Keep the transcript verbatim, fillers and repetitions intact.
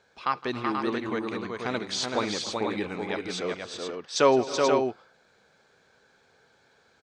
pop in here really quick and kind of explain it before we get into the episode. So, so